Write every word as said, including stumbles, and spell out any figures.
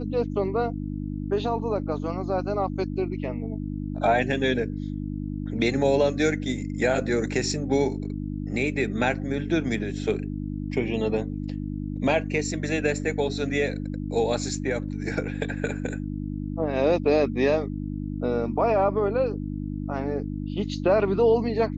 sonunda beş altı dakika sonra zaten affettirdi kendini. Aynen öyle. Benim oğlan diyor ki ya diyor kesin bu neydi? Mert Müldür müydü çocuğun adı? Mert kesin bize destek olsun diye o asisti yaptı diyor. Evet evet diye e, bayağı böyle hani hiç derbide olmayacak